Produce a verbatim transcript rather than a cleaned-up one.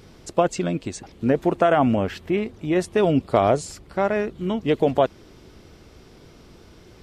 spațiile închise. Nepurtarea măștii este un caz care nu e compatibil